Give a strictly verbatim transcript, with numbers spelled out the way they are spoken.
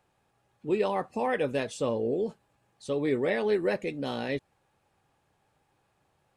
We are part of that soul, so we rarely recognize